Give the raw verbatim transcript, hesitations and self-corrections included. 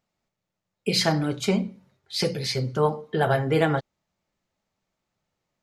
Esa noche se presentó la bandera más